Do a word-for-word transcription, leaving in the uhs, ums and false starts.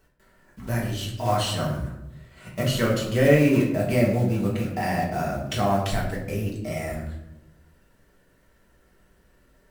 That is awesome. And so today, again, we'll be looking at uh, John chapter eight and